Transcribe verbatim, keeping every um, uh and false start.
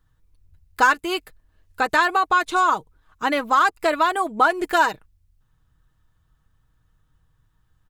કાર્તિક! કતારમાં પાછો આવ અને વાત કરવાનું બંધ કર.